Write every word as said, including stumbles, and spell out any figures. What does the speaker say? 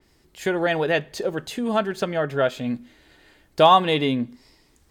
Should have ran with, had t- over two hundred some yards rushing, dominating